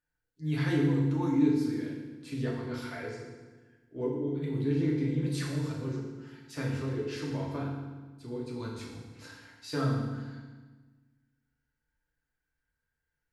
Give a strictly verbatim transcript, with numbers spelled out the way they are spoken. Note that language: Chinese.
你还有没有多余的资源去养活一个孩子？我我我觉得这个定义，因为穷很多种，像你说这个吃不饱饭，就我就我很穷，像